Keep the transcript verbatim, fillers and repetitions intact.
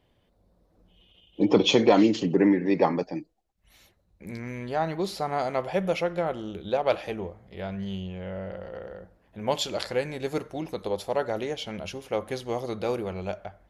انت بتشجع مين في البريمير ليج عامة؟ مم، يعني بص، انا انا بحب اشجع اللعبه الحلوه يعني. آه، الماتش الاخراني ليفربول كنت بتفرج عليه عشان اشوف لو كسبوا ياخدوا الدوري ولا لا.